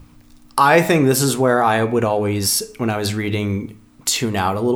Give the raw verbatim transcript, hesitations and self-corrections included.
I think this is where I would always, when I was reading, tune out a little